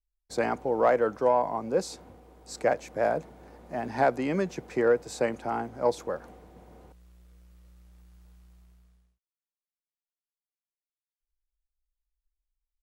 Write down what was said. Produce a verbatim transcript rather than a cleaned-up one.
Example, write or draw on this sketch pad and have the image appear at the same time elsewhere.